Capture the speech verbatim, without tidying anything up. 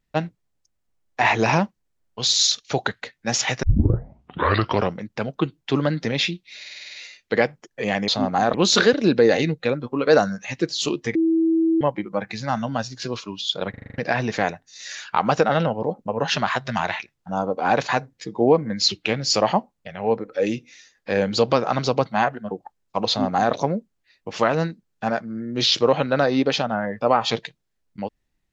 اهلها، بص فكك ناس حتت اهل كرم. انت ممكن طول ما انت ماشي بجد يعني. بص انا معايا، بص غير البياعين والكلام ده كله، بعيد عن حته السوق التجاري، هم بيبقوا مركزين على ان هم عايزين يكسبوا فلوس. انا بكلم الاهل فعلا. عامه انا لما بروح ما بروحش مع حد مع رحله، انا ببقى عارف حد جوه من السكان الصراحه، يعني هو بيبقى ايه، آه، مظبط، انا مظبط معاه قبل ما اروح. خلاص انا معايا رقمه. وفعلا انا مش بروح ان انا ايه باشا انا تبع شركه.